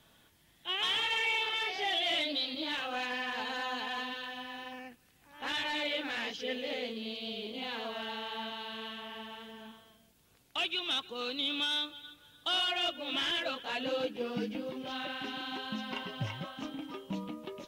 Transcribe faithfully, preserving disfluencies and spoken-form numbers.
Aymasheleni nyawa Aymasheleni nyawa Ojúmọ́ kò ní mọ́ orogun máa rò ká lójoojúmọ́.